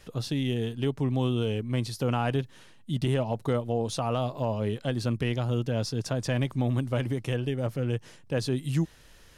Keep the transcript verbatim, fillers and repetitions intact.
at se Liverpool mod Manchester United i det her opgør, hvor Salah og Alisson Becker havde deres Titanic moment, hvad det vi kalde det i hvert fald, deres jul.